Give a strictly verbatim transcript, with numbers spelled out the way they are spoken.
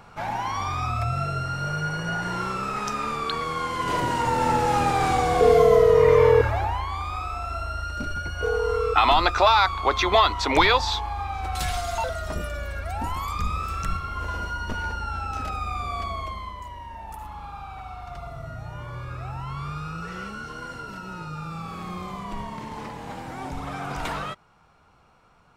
I'm on the clock. What you want? Some wheels?